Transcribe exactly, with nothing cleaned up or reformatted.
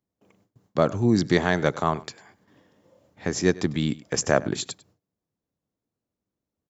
But who is behind the account has yet to be established.